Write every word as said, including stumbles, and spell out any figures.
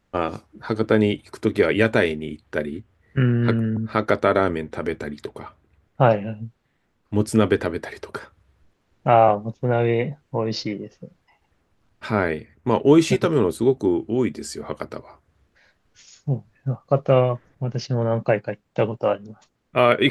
まあ、博多に行くときは屋台に行ったり、うーはん。博多ラーメン食べたりとか、はいはい。もつ鍋食べたりとか。ああ、もつ鍋、美味しいです。はい。まあ、美味しい食べ物すごく多いですよ、博多は。そう。博多、私も何回か行ったことあります。あ、